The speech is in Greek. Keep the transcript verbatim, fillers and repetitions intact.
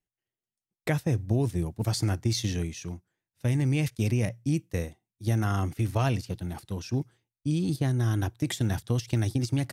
Κάθε εμπόδιο που θα συναντήσει η ζωή σου θα είναι μια ευκαιρία είτε για να αμφιβάλλεις για τον εαυτό σου ή για να αναπτύξεις τον εαυτό σου και να γίνεις μια